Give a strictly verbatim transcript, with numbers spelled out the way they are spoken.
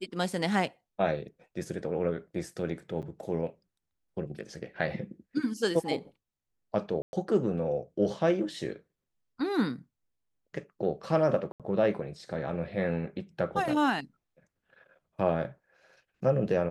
言ってましたね。はい。はい。ディストリクト、俺、ディストリクト・オブ・コロ、コロンビアでしたっけ？はい。うん、そうですね。あと、北部のオハイオ州。うん。結構カナダとか五大湖に近いあの辺行ったことある。はいはい。はい。なので、あの、